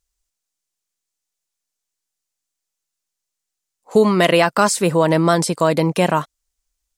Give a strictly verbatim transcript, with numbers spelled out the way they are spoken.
Hummeria kasvihuonemansikoiden kera.